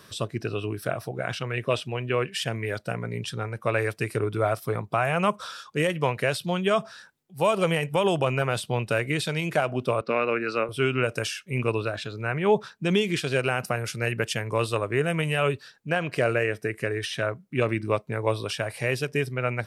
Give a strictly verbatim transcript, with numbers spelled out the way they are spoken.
szakít ez az új felfogás, amelyik azt mondja, hogy semmi értelme nincsen ennek a leértékelődő árfolyam pályának. A jegybank ezt mondja, Varga Mihály valóban nem ezt mondta egészen, inkább utalta arra, hogy ez az őrületes ingadozás ez nem jó, de mégis azért látványosan egybecseng azzal a véleménnyel, hogy nem kell leértékeléssel javítgatni a gazdaság helyzetét, mert ennek